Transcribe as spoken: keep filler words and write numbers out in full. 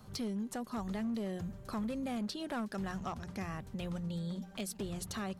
ถึงเจ้าของดั้งเดิมของดินแดนที่เรากำลังออกอากาศในวันนี้ เอส บี เอส ไทย